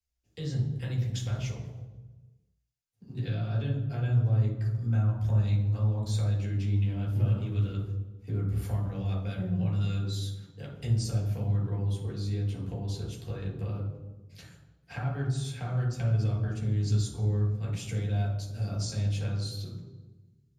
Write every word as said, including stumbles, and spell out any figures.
isn't anything special. Yeah, I didn't. I didn't like Mount playing alongside Jorginho. I felt No. he would have he would have performed a lot better in one of those Yep. inside forward roles where Ziyech and Pulisic played. But Havertz Havertz had his opportunities to score like straight at uh, Sanchez